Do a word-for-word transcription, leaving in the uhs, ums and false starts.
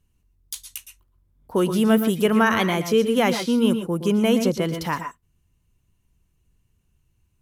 Kogi mafi girma a Najeriya shine kogin Niger Delta.